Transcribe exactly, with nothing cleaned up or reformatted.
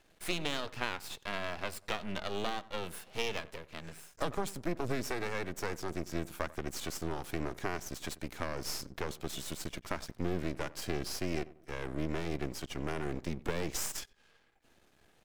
female cast uh, has gotten a lot of hate out there, Kenneth. Of course, the people who say they hate it say it's nothing to do with the fact that it's just an all-female cast. It's just because Ghostbusters was such a classic movie that to see it uh, remade in such a manner and debased